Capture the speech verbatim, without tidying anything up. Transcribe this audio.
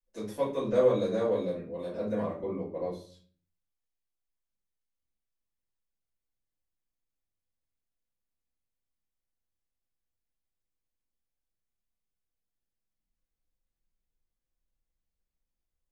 تتفضل ده ولا ده، ولا ولا نقدم على كله وخلاص؟